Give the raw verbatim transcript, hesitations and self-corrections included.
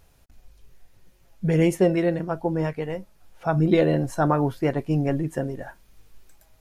Bereizten diren emakumeak ere familiaren zama guztiarekin gelditzen dira.